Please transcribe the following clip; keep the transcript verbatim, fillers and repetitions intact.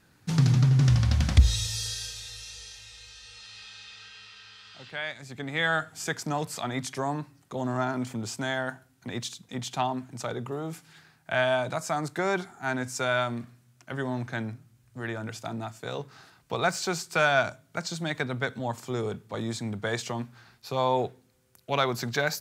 Okay, as you can hear, six notes on each drum going around from the snare and each, each tom inside a groove. Uh, that sounds good, and it's um, everyone can really understand that feel. But let's just uh, let's just make it a bit more fluid by using the bass drum. So what I would suggest